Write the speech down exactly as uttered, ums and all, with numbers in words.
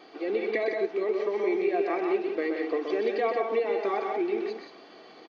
यानी कि cash withdrawal from any Aadhaar link bank account, यानी कि आप अपने आधार लिंक